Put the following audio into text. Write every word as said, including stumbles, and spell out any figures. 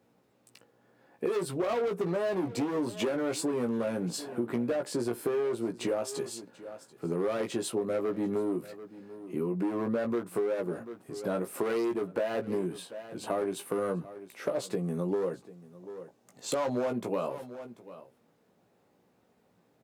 It is well with the man who deals generously and lends, who conducts his affairs with justice. For the righteous will never be moved. He will be remembered forever. He is not afraid of bad news. His heart is firm, trusting in the Lord. Psalm one twelve.